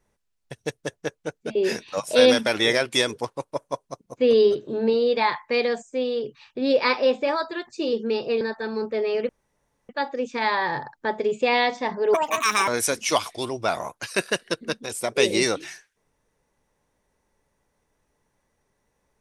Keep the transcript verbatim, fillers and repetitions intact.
Sí. No sé, me perdí en el tiempo. Sí, mira, pero sí, y ah, ese es otro chisme, el Nathan Montenegro y Patricia, Patricia Schasgrove. Ese Schwarzenegger, ese apellido. Sí,